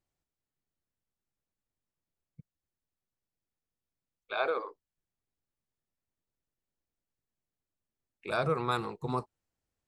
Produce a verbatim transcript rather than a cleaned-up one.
Claro, claro, hermano. Como